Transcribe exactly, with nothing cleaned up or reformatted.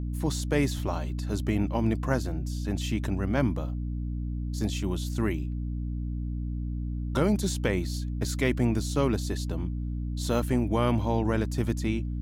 for spaceflight has been omnipresent since she can remember, since she was three. Going to space, escaping the solar system, surfing wormhole relativity,